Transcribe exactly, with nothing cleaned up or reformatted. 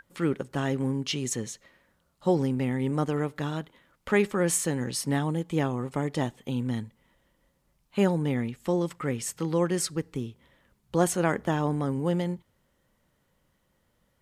fruit of thy womb, Jesus. Holy Mary, Mother of God, pray for us sinners, now and at the hour of our death. Amen. Hail Mary, full of grace, the Lord is with thee. Blessed art thou among women,